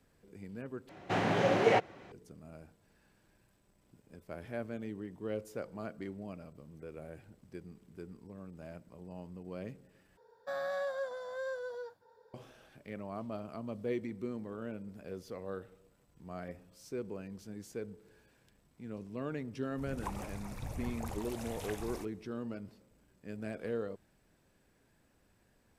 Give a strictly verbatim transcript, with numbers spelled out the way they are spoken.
he never and I if I have any regrets, that might be one of them, that I didn't didn't learn that along the way. You know, I'm a I'm a baby boomer, and as are my siblings, and he said, you know, learning German and, and being a little more overtly German in that era